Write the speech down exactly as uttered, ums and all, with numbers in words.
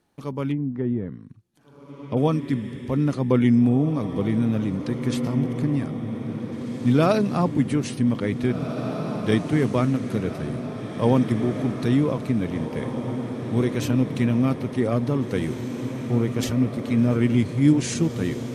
Nakabalinggayem. Awan ti pan nakabalin mo, agbalin na nalintay, kastamot kanya. Nila ang Apo Diyos ti makaitid, dahito yabanag kada tayo. Awan ti bukod tayo akin nalintay. Uri kasanot kinangato ti adal tayo. Uri kasanot ti kinarelihiyoso tayo.